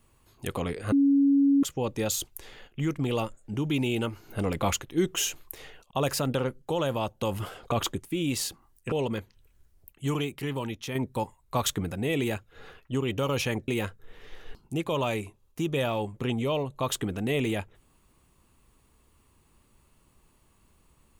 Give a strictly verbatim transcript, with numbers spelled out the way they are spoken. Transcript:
joka oli hän kaksivuotias, Lyudmila Dubinina, hän oli kaksikymmentäyksi, Aleksander Kolevatov, kaksikymmentäviisi, kolme, Juri Krivonichenko, kaksikymmentäneljä, Juri Doroshenko, Nikolai Tibeau Brignol, kaksikymmentäneljä,